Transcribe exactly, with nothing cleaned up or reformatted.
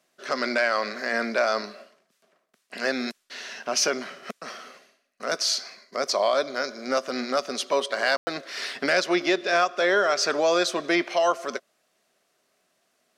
coming down, and um, and I said, that's that's odd. Nothing nothing's supposed to happen. And as we get out there, I said, well, this would be par for the